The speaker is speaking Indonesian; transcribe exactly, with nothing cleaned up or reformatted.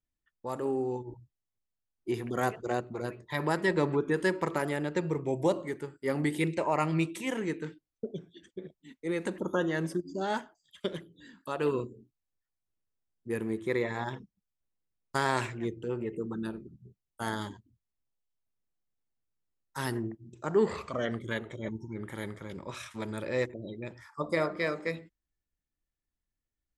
Waduh, ih berat berat berat. Hebatnya gabutnya teh pertanyaannya teh berbobot gitu, yang bikin teh orang mikir gitu. Ini teh pertanyaan susah. Waduh, biar mikir ya. Nah, gitu gitu benar. Nah, an, aduh keren keren keren keren keren keren. Wah bener eh Kang Ega. Oke oke oke.